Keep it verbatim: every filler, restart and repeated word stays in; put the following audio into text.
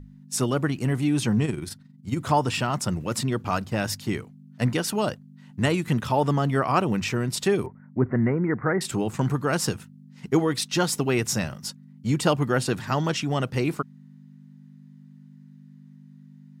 Celebrity interviews or news, you call the shots on what's in your podcast queue. And guess what? Now you can call them on your auto insurance too with the Name Your Price tool from Progressive. It works just the way it sounds. You tell Progressive how much you want to pay for